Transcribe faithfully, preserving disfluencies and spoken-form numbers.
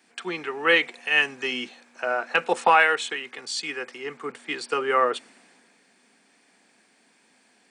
between the rig and the uh, amplifier, so you can see that the input V S W R is